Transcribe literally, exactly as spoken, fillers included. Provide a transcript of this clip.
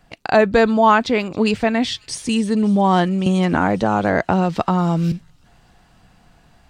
I've been watching, we finished season one, me and our daughter, of um